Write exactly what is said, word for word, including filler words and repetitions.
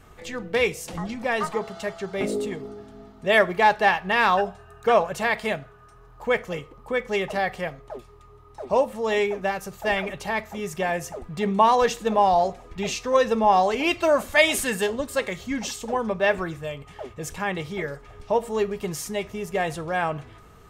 your base, and you guys go protect your base too. There, we got that. Now, go attack him. Quickly, quickly attack him. Hopefully that's a thing. Attack these guys. Demolish them all. Destroy them all. Eat their faces. It looks like a huge swarm of everything is kind of here. Hopefully we can snake these guys around.